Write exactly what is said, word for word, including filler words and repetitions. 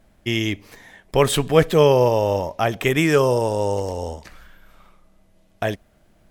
Y por supuesto al querido al